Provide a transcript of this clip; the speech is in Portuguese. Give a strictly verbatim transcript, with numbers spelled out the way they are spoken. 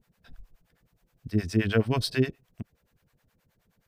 Desejo a você